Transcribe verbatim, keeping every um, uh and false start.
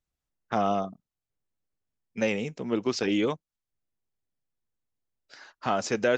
हाँ। नहीं नहीं, तुम बिल्कुल सही हो। हाँ, सिद्धार्थ